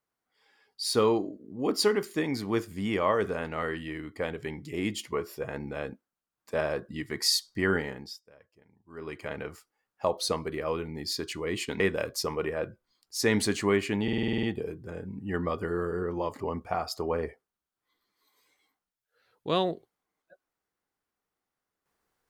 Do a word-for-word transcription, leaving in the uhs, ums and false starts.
So, what sort of things with V R then are you kind of engaged with then that that you've experienced that can really kind of help somebody out in these situations? Hey, that somebody had same situation you did, then your mother or loved one passed away. Well,